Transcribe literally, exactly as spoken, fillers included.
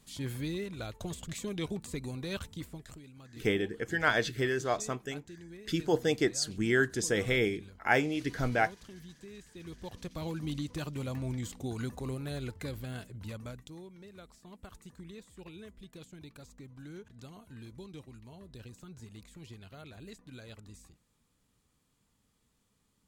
If you're not educated about something, people think it's weird to say, hey, I need to come back. C'est le porte-parole militaire de la MONUSCO, le colonel Kevin Biabato, met l'accent particulier sur l'implication des casques bleus dans le bon déroulement des récentes élections générales à l'est de la R D C.